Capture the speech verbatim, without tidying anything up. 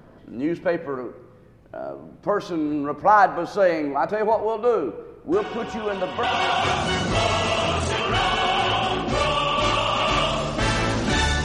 The newspaper uh, person replied by saying, I tell you what we'll do. We'll put you in the burn.